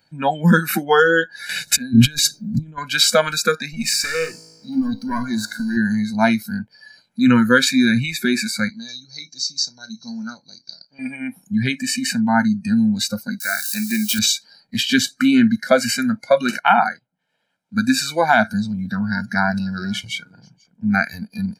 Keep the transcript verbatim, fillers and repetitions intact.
no word for word, to just, you know, just some of the stuff that he said, you know, throughout his career and his life and, you know, adversity that he's faced. It's like, man, you hate to see somebody going out like that. Mm-hmm. You hate to see somebody dealing with stuff like that. And then just, it's just being because it's in the public eye. But this is what happens when you don't have God in a relationship. Not, and, and